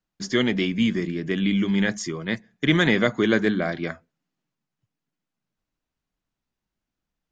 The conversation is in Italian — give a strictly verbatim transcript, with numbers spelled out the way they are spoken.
La questione dei viveri e dell'illuminazione rimaneva quella dell'aria.